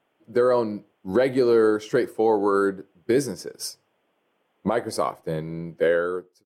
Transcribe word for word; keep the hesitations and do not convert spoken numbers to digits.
their own regular, straightforward businesses. Microsoft and their